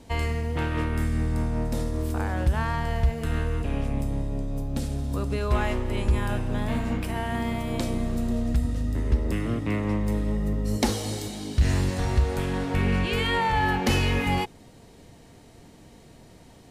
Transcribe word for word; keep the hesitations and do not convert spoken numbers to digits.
Be wiping out mankind.